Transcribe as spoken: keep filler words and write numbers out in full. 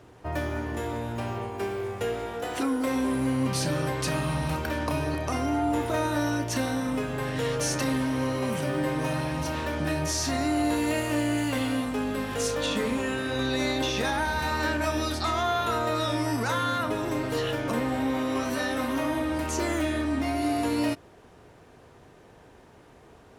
The roads are dark all over town, still the white man sings, chilling shadows all around. Oh, they're haunting me.